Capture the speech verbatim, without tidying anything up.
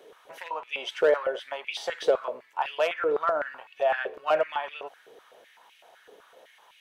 full of these trailers, maybe six of them. I later learned that one of my little